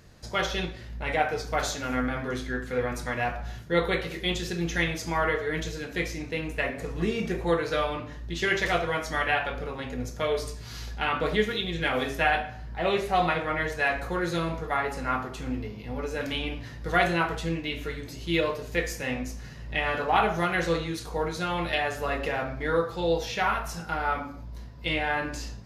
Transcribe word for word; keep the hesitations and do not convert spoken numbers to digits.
question. I got this question on our members group for the Run Smart app. Real quick, if you're interested in training smarter, if you're interested in fixing things that could lead to cortisone, be sure to check out the Run Smart app. I put a link in this post. Um, but here's what you need to know is that I always tell my runners that cortisone provides an opportunity. And what does that mean? It provides an opportunity for you to heal, to fix things. And a lot of runners will use cortisone as like a miracle shot. Um, and